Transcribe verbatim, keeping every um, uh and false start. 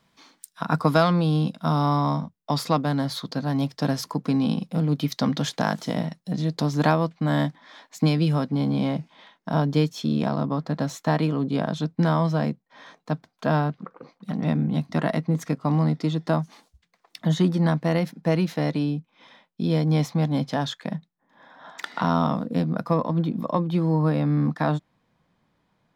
a ako veľmi uh, oslabené sú teda niektoré skupiny ľudí v tomto štáte. Že to zdravotné znevýhodnenie uh, detí alebo teda starí ľudia, že naozaj tá, tá, ja neviem, niektoré etnické komunity, že to žiť na periférii je nesmierne ťažké. A ako obdivujem každý